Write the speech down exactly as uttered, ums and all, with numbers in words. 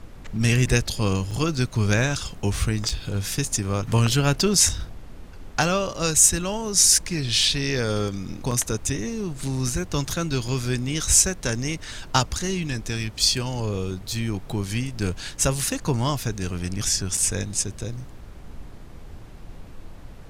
mérite d'être redécouvert au Fringe Festival. Bonjour à tous. Alors, euh, selon ce que j'ai euh, constaté, vous êtes en train de revenir cette année après une interruption euh, due au Covid. Ça vous fait comment en fait de revenir sur scène cette année?